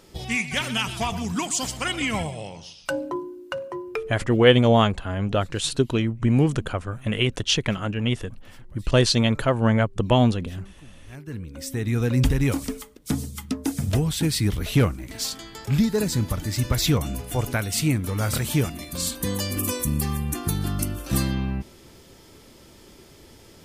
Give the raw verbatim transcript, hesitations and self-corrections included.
y gana fabulosos premios. After waiting a long time, Doctor Stukely removed the cover and ate the chicken underneath it, replacing and covering up the bones again. Del Ministerio del Interior. Voces y regiones. Líderes en participación, fortaleciendo las regiones.